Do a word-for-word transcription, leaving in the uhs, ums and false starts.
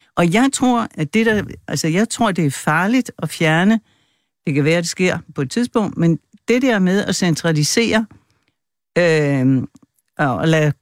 Og jeg tror, at det der, altså jeg tror, det er farligt at fjerne, det kan være, at det sker på et tidspunkt, men det der med at centralisere øh, og lade